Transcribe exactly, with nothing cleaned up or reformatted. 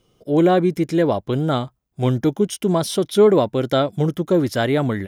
ओला बी तितले वापरना, म्हणटकूच तूं मातसो चड वापरता म्हूण तुका विचारया म्हणलें.